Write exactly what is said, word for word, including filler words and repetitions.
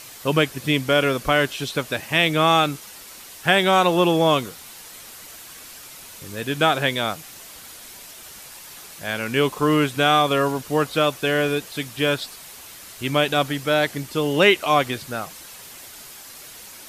He'll make the team better. The Pirates just have to hang on, hang on a little longer. And they did not hang on. And O'Neal Cruz now, there are reports out there that suggest he might not be back until late August now.